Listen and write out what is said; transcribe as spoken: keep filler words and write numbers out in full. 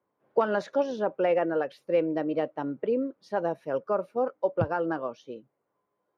Quan les coses apleguen a l'extrem de mirar tan prim, s'ha de fer el cor fort o plegar el negoci.